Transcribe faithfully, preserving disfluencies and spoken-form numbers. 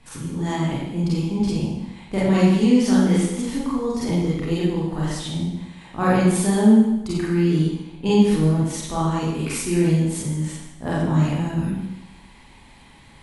led into hinting that my views on this difficult and debatable question are in some degree influenced by experiences of my own.